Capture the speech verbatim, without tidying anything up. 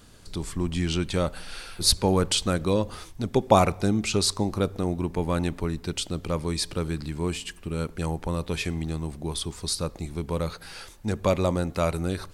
ludzi życia społecznego, popartym przez konkretne ugrupowanie polityczne Prawo i Sprawiedliwość, które miało ponad osiem milionów głosów w ostatnich wyborach parlamentarnych.